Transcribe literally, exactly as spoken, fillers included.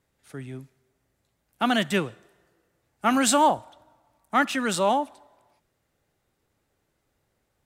for you. I'm going to do it. I'm resolved. Aren't you resolved?